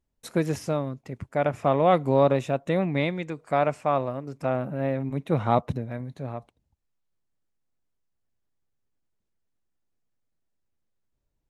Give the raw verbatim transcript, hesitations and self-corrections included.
As coisas são, tipo, o cara falou agora, já tem um meme do cara falando, tá? É muito rápido, é muito rápido.